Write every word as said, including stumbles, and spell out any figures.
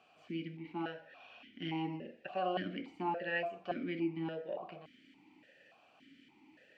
freedom before. Um, I felt a little bit disorganised. I don't really know what we're going to